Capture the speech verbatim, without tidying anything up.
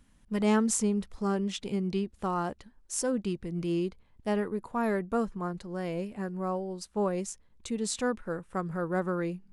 Madame seemed plunged in deep thought, so deep indeed that it required both Montalais and Raoul's voice to disturb her from her reverie.